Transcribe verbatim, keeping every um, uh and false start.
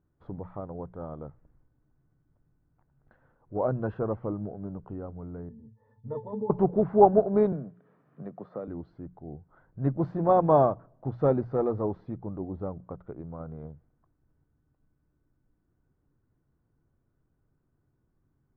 subhanahu wa ta'ala. Wa anna sharafa almu'min qiyamul layl, na kwamba utukufu wa mu'min ni kusali usiku, ni kusimama kusali sala za usiku. Ndugu zangu katika imani,